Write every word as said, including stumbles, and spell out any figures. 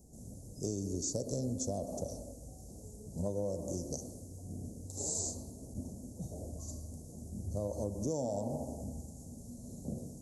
is the second chapter, Bhagavad Gita. Now Arjuna